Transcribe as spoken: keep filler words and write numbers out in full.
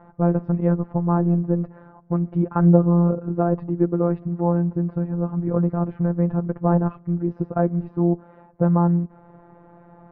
weil das dann eher so Formalien sind. Und die andere Seite, die wir beleuchten wollen, sind solche Sachen, wie Olli gerade schon erwähnt hat, mit Weihnachten. Wie ist es eigentlich so, wenn man